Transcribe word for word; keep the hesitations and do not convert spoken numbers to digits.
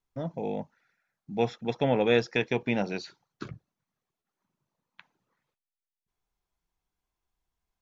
¿no? O vos, vos cómo lo ves, ¿qué, qué opinas de eso?